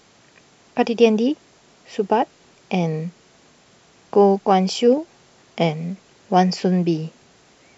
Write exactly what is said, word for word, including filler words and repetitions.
Saktiandi Supaat and Goh Guan Siew and Wan Soon Bee